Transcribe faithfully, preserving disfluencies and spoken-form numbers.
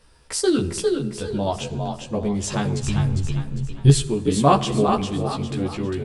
Excellent, excellent, said Marchmont, rubbing his hands. This will be much more convincing to a jury.